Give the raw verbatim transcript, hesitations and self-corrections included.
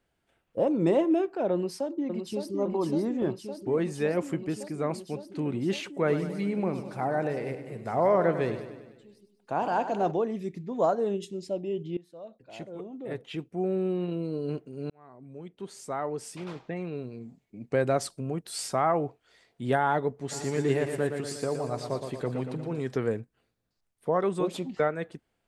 É mesmo, é, cara? Eu não sabia Eu que não tinha isso na sabia que tinha isso, não. Bolívia. Tinha isso, não Pois tinha é, eu isso, fui não. Não pesquisar sabia, uns não pontos sabia, não turísticos sabia, aí e vi, mano. mano. Caralho, é, é é da hora, velho. Caraca, na Bolívia, aqui do lado, a gente não sabia disso, ó. É tipo, é Caramba. tipo um, uma- muito sal, assim, não tem um, um pedaço com muito sal e a água por cima ele reflete o céu, mano. A foto fica muito bonita, velho. Fora os outros Poxa, que lugares, né, que